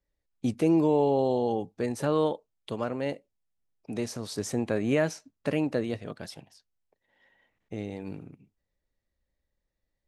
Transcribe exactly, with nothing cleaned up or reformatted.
Y tengo pensado tomarme de esos sesenta días, treinta días de vacaciones. Em,